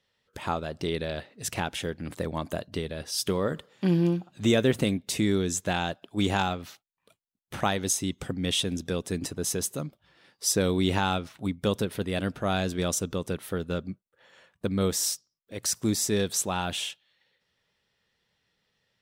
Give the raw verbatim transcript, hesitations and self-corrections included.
how that data is captured and if they want that data stored. Mm-hmm. The other thing too is that we have privacy permissions built into the system. So we have, we built it for the enterprise. We also built it for the, the most exclusive slash